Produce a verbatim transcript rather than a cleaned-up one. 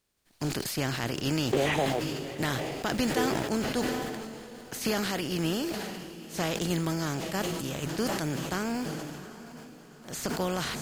untuk siang hari ini. Nah, Pak Bintang, untuk siang hari ini saya ingin mengangkat yaitu tentang sekolah